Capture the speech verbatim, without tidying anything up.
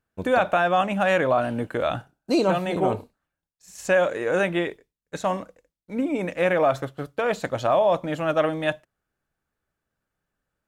Mutta työpäivä on ihan erilainen nykyään. Niin on, se on, niin kuin, on. Se jotenkin, se on niin erilaista, koska töissä kun sä oot, niin sun ei tarvitse miettiä